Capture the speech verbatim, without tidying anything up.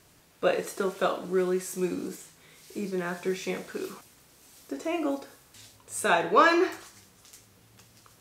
but it still felt really smooth even after shampoo. Detangled. Side one,